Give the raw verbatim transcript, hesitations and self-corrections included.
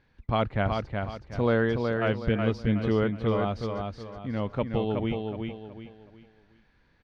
podcast. Podcast. It's hilarious. hilarious. I've been I've listening been to listening it for the last, last, you know, a couple, you know, a couple of weeks.